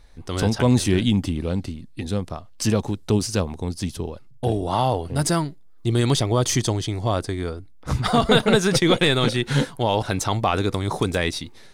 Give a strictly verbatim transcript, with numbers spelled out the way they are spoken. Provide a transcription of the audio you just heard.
从光学、硬体、软体、演算法、资料库都是在我们公司自己做完。哦，哇哦，那这样你们有没有想过要去中心化这个那是区块链的东西？哇，我很常把这个东西混在一起。